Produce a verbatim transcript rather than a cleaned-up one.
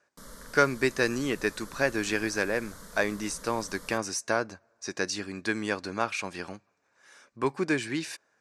Comme Béthanie était tout près de Jérusalem, à une distance de quinze stades, c'est-à-dire une demi-heure de marche environ, beaucoup de Juifs